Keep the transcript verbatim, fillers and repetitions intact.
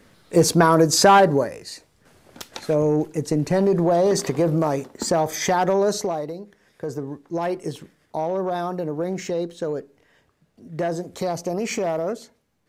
it's mounted sideways. So its intended way is to give myself shadowless lighting, because the light is all around in a ring shape, so it doesn't cast any shadows.